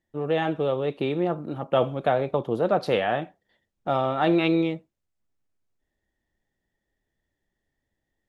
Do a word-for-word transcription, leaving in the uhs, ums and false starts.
Real vừa mới ký với hợp, hợp đồng với cả cái cầu thủ rất là trẻ ấy. Ờ, anh anh